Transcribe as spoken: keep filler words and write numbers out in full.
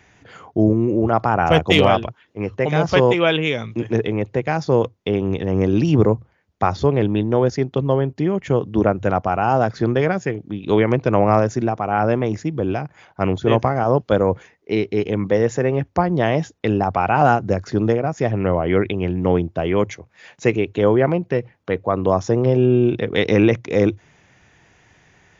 un, una parada. Como la, en este como caso, un festival gigante. En este caso, en, en el libro, pasó en el mil novecientos noventa y ocho durante la parada de Acción de Gracias, y obviamente no van a decir la parada de Macy's, ¿verdad? Anuncio sí. no pagado, pero eh, eh, en vez de ser en España es en la parada de Acción de Gracias en Nueva York en el noventa y ocho. O sea que, que obviamente pues, cuando hacen el... el, el, el